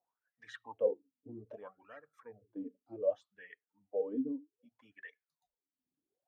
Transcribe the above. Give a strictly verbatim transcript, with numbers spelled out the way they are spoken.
Disputó un triangular frente a los de Boedo y Tigre.